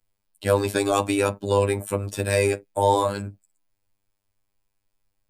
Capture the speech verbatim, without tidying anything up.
The only thing I'll be uploading from today on